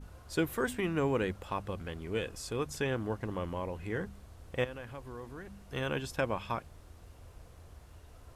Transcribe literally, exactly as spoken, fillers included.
So first we need to know what a pop-up menu is. So let's say I'm working on my model here, and I hover over it, and I just have a hot